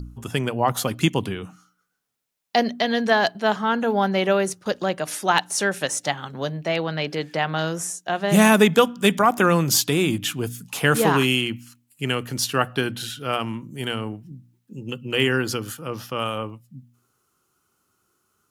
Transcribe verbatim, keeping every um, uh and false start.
the thing that walks like people do. And and in the, the Honda one, they'd always put like a flat surface down, wouldn't they, when they did demos of it? Yeah, they built they brought their own stage with carefully, yeah. you know, constructed, um, you know, layers of of uh,